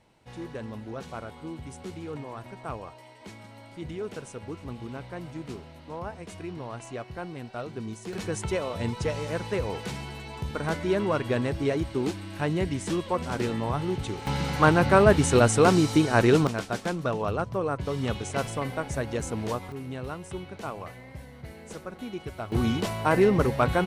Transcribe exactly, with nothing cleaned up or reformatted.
lucu dan membuat para kru di studio Noah ketawa. Video tersebut menggunakan judul, Noah Ekstrim Noah Siapkan Mental Demi Sirkus CONCERTO. Perhatian warganet yaitu, hanya di support Ariel Noah lucu. Manakala di sela-sela meeting Ariel mengatakan bahwa lato-latonya besar, sontak saja semua krunya langsung ketawa. Seperti diketahui, Ariel merupakan